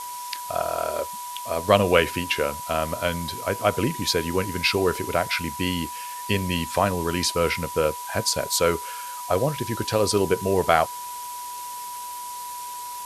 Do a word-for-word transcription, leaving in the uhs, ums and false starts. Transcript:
uh, a runaway feature. Um, and I, I believe you said you weren't even sure if it would actually be in the final release version of the headset. So I wondered if you could tell us a little bit more about